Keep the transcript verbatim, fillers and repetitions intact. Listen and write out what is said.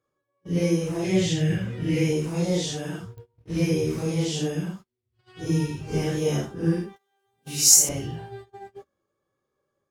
les voyageurs, les voyageurs, les voyageurs, et derrière eux, du sel.